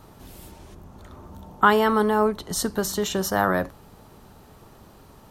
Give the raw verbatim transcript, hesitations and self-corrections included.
I am an old superstitious Arab.